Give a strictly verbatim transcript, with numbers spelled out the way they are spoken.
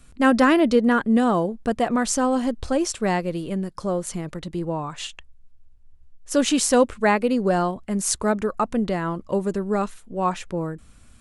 Now Dinah did not know but that Marcella had placed Raggedy in the clothes hamper to be washed. So she soaped Raggedy well and scrubbed her up and down over the rough washboard.